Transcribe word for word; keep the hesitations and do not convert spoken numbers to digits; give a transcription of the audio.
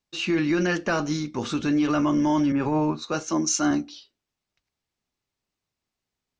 Monsieur Lionel Tardy, pour soutenir l'amendement numéro soixante-cinq.